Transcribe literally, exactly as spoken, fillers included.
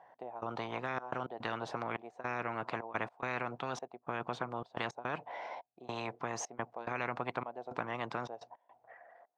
de a dónde llegaron, desde dónde se movilizaron, a qué lugares fueron, todo ese tipo de cosas me gustaría saber. Y pues si me puedes hablar un poquito más de eso también, entonces.